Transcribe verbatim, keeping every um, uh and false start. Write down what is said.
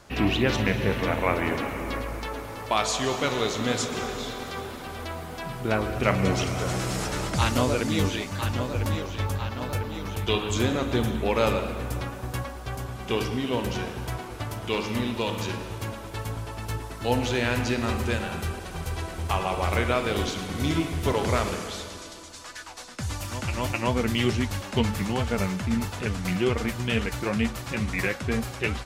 Entusiasme per la ràdio. Passió per les mescles. L'altra música. Another music, another music, another music. Dotzena temporada. dos mil onze, dos mil dotze. onze anys en antena. A la barrera dels mil programes. Another Music continua garantint el millor ritme electrònic en directe els